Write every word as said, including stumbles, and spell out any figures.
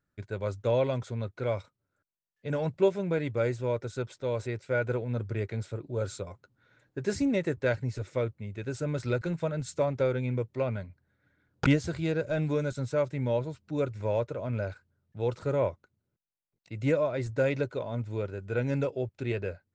was daarlangs sonder krag en 'n ontploffing by die byswatersubstasie het verdere onderbrekings veroorsaak. Dit is nie net 'n tegniese fout nie, dit is 'n mislukking van instandhouding en beplanning. Besighede, inwoners en selfs die Maselspoort wateraanleg word geraak. Die D A eis duidelike antwoorde, dringende optrede